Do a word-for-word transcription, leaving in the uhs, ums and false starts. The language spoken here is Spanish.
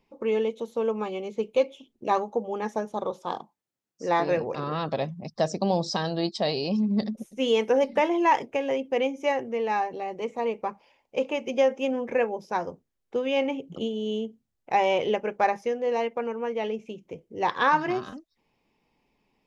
pero yo le echo solo mayonesa y ketchup, la hago como una salsa rosada, la Sí, revuelvo. ah, pero es es casi como un sándwich ahí. Sí, entonces, ¿cuál es la, qué es la diferencia de la, la- de esa arepa? Es que ya tiene un rebozado. Tú vienes y eh, la preparación de la arepa normal ya la hiciste. La Ajá, abres